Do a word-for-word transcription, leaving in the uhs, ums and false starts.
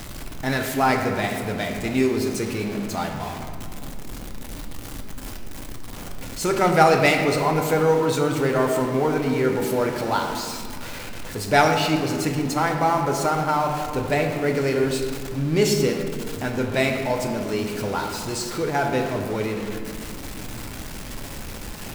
And it flagged the bank, the bank. They knew it was a ticking time bomb. Silicon Valley Bank was on the Federal Reserve's radar for more than a year before it collapsed. Its balance sheet was a ticking time bomb, but somehow the bank regulators missed it and the bank ultimately collapsed. This could have been avoided